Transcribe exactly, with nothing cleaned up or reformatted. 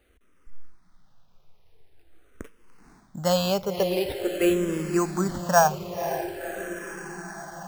Да и эта табличка, ты ее быстро